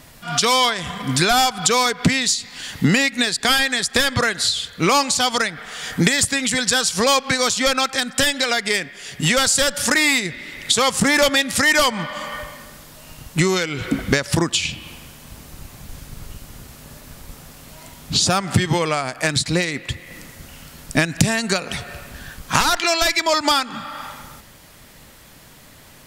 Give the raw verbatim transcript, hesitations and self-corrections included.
joy, love, joy, peace, meekness, kindness, temperance, long-suffering. These things will just flow because you are not entangled again. You are set free. So freedom in freedom, you will bear fruit. Some people are enslaved, entangled. Hardly like him, old man.